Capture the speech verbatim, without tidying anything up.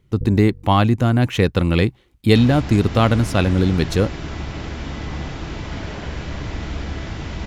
ത്തിന്റെ പാലിതാന ക്ഷേത്രങ്ങളെ എല്ലാ തീർത്ഥാടന സ്ഥലങ്ങളിലും വെച്ച്